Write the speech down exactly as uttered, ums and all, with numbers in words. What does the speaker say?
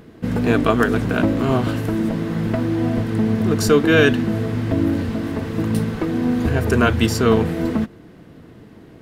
Yeah, bummer, look at that. Oh, it looks so good. I have to not be so